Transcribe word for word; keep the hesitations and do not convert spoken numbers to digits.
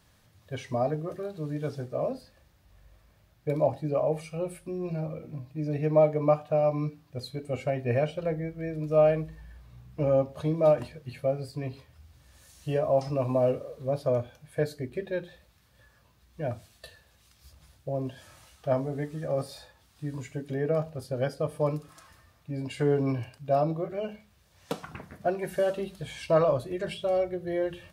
der schmale Gürtel, so sieht das jetzt aus. Wir haben auch diese Aufschriften, die sie hier mal gemacht haben. Das wird wahrscheinlich der Hersteller gewesen sein. Äh, prima, ich, ich weiß es nicht. Hier auch nochmal wasserfest gekittet. Ja, und da haben wir wirklich aus diesem Stück Leder, das ist der Rest davon, diesen schönen Damengürtel angefertigt. Das Schnalle aus Edelstahl gewählt.